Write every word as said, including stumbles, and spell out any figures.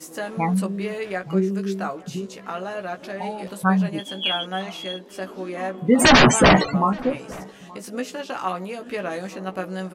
chcę sobie jakoś wykształcić, ale raczej to spojrzenie centralne się cechuje miejsc. Więc myślę, że oni opierają się na pewnym